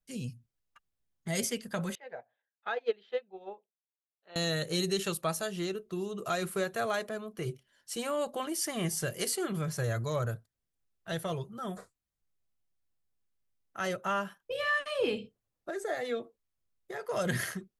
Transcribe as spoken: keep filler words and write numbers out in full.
Sim. É isso aí que acabou de chegar. Aí ele chegou, é, ele deixou os passageiros, tudo. Aí eu fui até lá e perguntei: Senhor, com licença, esse ônibus vai sair agora? Aí ele falou: Não. Aí eu, ah, aí? pois é, aí eu, e agora?